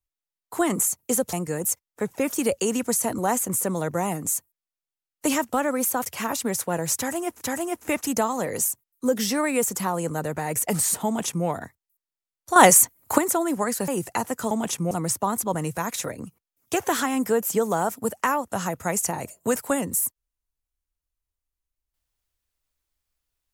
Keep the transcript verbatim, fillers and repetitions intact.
Quince is applying goods for fifty to eighty percent less than similar brands. They have buttery soft cashmere sweaters starting at starting at fifty dollars, luxurious Italian leather bags, and so much more. Plus, Quince only works with safe, ethical, much more, and responsible manufacturing. Get the high-end goods you'll love without the high price tag with Quince.